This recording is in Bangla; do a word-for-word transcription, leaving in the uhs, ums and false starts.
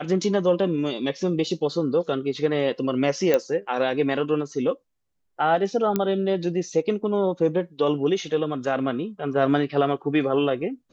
আর্জেন্টিনা দলটা ম্যাক্সিমাম বেশি পছন্দ, কারণ কি সেখানে তোমার মেসি আছে আর আগে ম্যারাডোনা ছিল। আর এছাড়া আমার এমনি যদি সেকেন্ড কোনো ফেভারিট দল বলি সেটা হলো আমার জার্মানি, কারণ জার্মানির খেলা আমার খুবই ভালো লাগে।